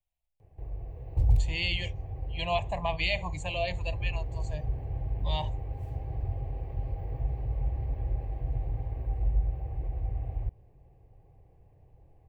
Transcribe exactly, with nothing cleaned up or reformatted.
Sí, y y uno va a estar más viejo, quizás lo va a disfrutar menos, entonces. Ah,